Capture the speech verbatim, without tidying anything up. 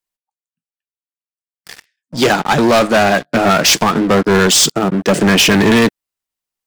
Yeah, I love that uh, Spantenberger's um, definition, and it